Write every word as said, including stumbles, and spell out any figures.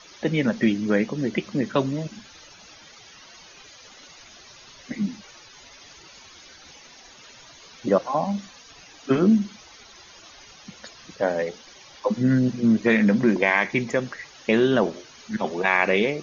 Tất nhiên là tùy người, có người thích có người không nhé. Gió, hướng, trời, cũng cho nên đống đùi gà kim châm cái lẩu lẩu gà đấy ấy.